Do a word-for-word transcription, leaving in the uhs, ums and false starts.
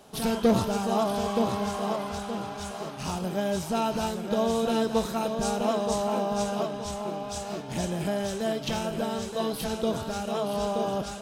دخترها حلقه زدن دور مخدرات، هل هله کردن واسه دخترها.